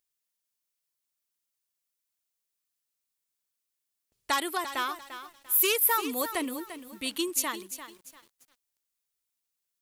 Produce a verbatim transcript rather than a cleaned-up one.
తరువాత సీసా మూతను బిగించాలి.